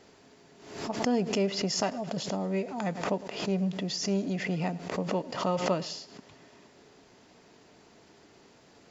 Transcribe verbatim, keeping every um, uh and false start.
After he gave his side of the story, I probed him to see if he had provoked her first.